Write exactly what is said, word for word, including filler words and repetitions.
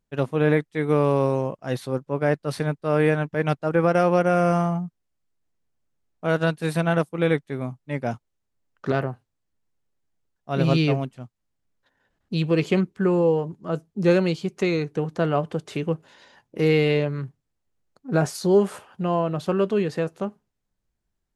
pero full eléctrico hay súper pocas estaciones todavía en el país, no está preparado para, para transicionar a full eléctrico, ni acá, Claro. o le falta Y, mucho. y por ejemplo, ah, ya que me dijiste que te gustan los autos chicos, em, las S U V no, no son lo tuyo, ¿cierto?